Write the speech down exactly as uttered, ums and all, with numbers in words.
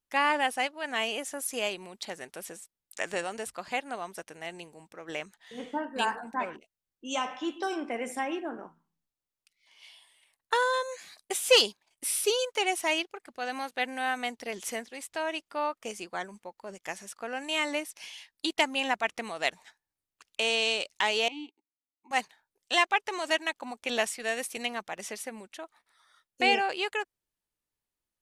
caras, hay, bueno, hay, eso sí hay muchas, entonces, de de dónde escoger no vamos a tener ningún problema, Esa es la, o ningún sea, problema. ¿y a Quito interesa ir o no? Sí, sí interesa ir porque podemos ver nuevamente el centro histórico, que es igual un poco de casas coloniales, y también la parte moderna. Eh, ahí hay, bueno, la parte moderna como que las ciudades tienden a parecerse mucho, Sí, pero yo creo